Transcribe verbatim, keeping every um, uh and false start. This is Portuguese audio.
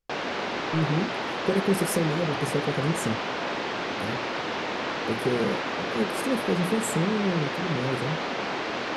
Uhum. Quando é construção nova, a pessoa coloca vinte e cinco, né? Porque é questão de coisa, inflação e tudo mais, né?